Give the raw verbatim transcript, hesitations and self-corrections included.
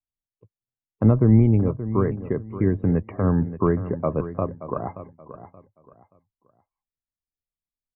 Another meaning of bridge appears in the term bridge of a subgraph.